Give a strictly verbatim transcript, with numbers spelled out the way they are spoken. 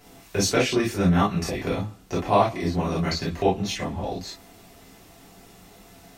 Especially for the mountain tapir, the park is one of the most important strongholds.